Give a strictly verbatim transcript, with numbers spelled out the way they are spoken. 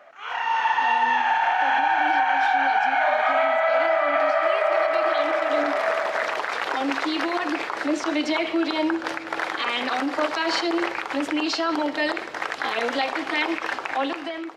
On keyboard, Mister Vijay Kurian, and on percussion, Miz Nisha Mokal. I would like to thank all of them.